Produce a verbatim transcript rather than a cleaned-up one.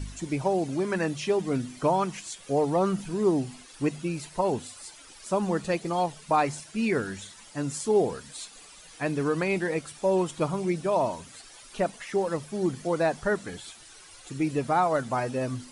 to behold women and children gaunched or run through with these posts. Some were taken off by spears and swords, and the remainder exposed to hungry dogs, kept short of food for that purpose, to be devoured by them